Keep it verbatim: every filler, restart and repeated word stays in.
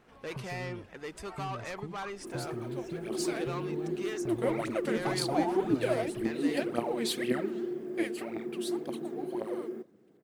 They came and they took all everybody's stuff. We could only get donc ouais, je m'appelle Vincent, il y a Yumi, Naomi et Soyeon, et qui ont tous un parcours euh,